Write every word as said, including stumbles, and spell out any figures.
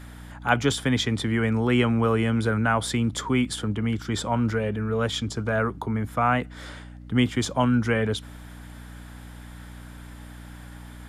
I've just finished interviewing Liam Williams and have now seen tweets from Demetrius Andrade in relation to their upcoming fight. Demetrius Andrade has